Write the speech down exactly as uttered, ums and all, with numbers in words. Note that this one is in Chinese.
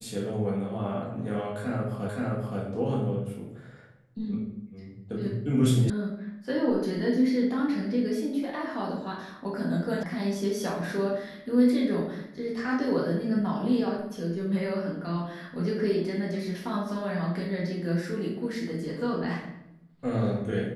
写论文的话，你要看很看很多很多的书。嗯嗯嗯，这不并不是你嗯，所以我觉得就是当成这个兴趣爱好的话，我可能更看一些小说，因为这种就是它对我的那个脑力要求就没有很高，我就可以真的就是放松，然后跟着这个书里故事的节奏来。嗯，对。